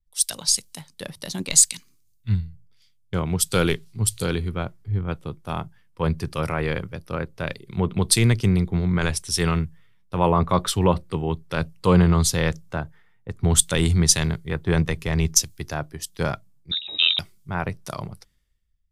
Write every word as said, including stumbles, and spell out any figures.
keskustella sitten työyhteisön kesken. Mm. Joo, musta oli, musta oli hyvä, hyvä tota, pointti toi rajojen veto, mutta mut siinäkin niin kuin mun mielestä siinä on tavallaan kaksi ulottuvuutta. Et toinen on se, että et musta ihmisen ja työntekijän itse pitää pystyä määrittämään omat